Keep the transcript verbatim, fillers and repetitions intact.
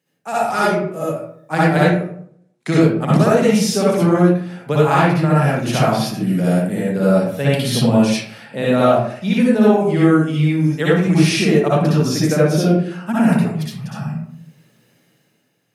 I, uh, I, I, good. I'm glad that he stuck through it, but I do not have the chops to do that. And uh, thank you so much. And uh, even though you're you everything was shit up until the sixth episode, I'm not going to waste my time.